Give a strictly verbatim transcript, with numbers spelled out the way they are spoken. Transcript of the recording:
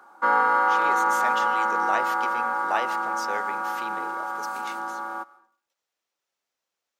She is essentially the life-giving, life-conserving female of the species.